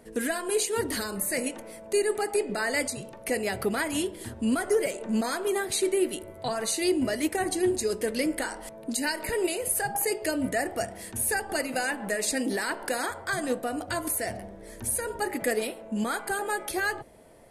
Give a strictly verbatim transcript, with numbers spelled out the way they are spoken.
रामेश्वर धाम सहित तिरुपति बालाजी, कन्याकुमारी, मदुरई, माँ मीनाक्षी देवी और श्री मल्लिकार्जुन ज्योतिर्लिंग का झारखंड में सबसे कम दर पर सपरिवार दर्शन लाभ का अनुपम अवसर। संपर्क करें माँ कामाख्या